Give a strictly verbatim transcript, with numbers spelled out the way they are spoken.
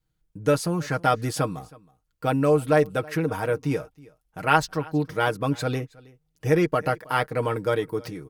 दसौँ शताब्दीसम्म कन्नौजलाई दक्षिण भारतीय राष्ट्रकुट राजवंशले धेरै पटक आक्रमण गरेको थियो।